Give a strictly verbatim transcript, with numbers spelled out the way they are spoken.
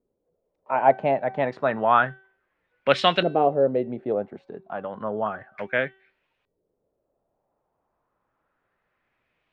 I, I can't I can't explain why, but something about her made me feel interested. I don't know why. Okay.